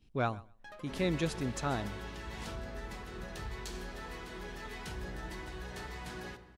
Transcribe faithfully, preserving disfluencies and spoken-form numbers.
Well, he came just in time.